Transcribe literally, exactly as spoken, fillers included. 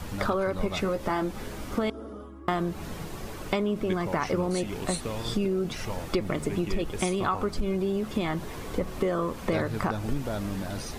color a picture with them, play with them, anything like that. It will make a huge difference if you take any opportunity you can to fill their cup.